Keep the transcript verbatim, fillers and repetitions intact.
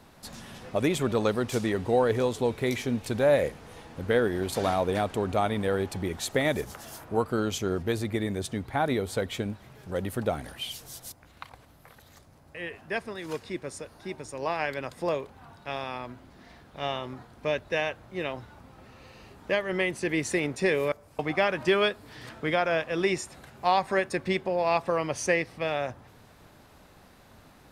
Now, these were delivered to the Agoura Hills location today. The barriers allow the outdoor dining area to be expanded. Workers are busy getting this new patio section ready for diners. It definitely will keep us keep us alive and afloat, um, um, but that you know that remains to be seen too. We got to do it. We got to at least offer it to people, offer them a safe. Uh,